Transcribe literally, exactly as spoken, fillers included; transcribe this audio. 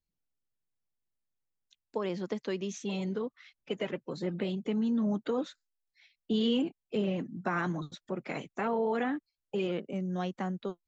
Por eso te estoy diciendo que te reposes veinte minutos y eh, vamos, porque a esta hora eh, eh, no hay tanto